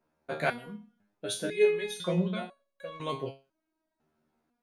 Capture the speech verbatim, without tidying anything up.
A cànem estaria més còmode que en la por.